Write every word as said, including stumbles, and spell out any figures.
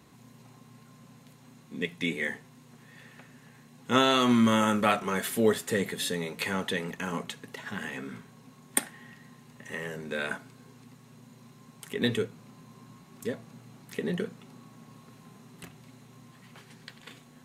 Nick D here. Um, uh, about my fourth take of singing, Counting Out Time. And, uh, getting into it. Yep, getting into it.